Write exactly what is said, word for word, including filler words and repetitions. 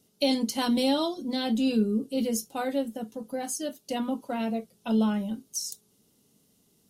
In Tamil Nadu, it is part of the Progressive Democratic Alliance.